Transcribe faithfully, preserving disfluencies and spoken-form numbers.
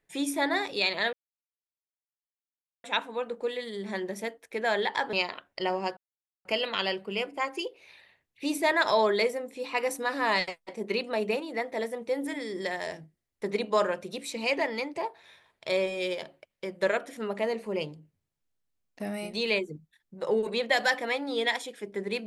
في سنة يعني أنا مش عارفة برضه كل الهندسات كده والّا لأ، يعني لو هاتكلم على الكلية بتاعتي، في سنة آه لازم في حاجة اسمها تدريب ميداني، ده أنت لازم تنزل آه، تدريب برّه، تجيب شهادة إن أنت آآ اتدربت في المكان الفلاني، تمام. دي لازم. ب وبيبدأ بقى كمان يناقشك في التدريب